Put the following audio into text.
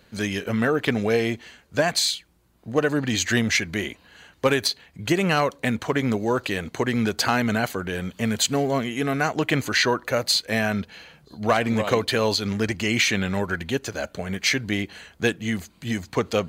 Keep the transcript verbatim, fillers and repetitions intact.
the American way, that's what everybody's dream should be. But it's getting out and putting the work in, putting the time and effort in, and it's no longer, you know, not looking for shortcuts and riding the right. coattails and litigation in order to get to that point. It should be that you've you've put the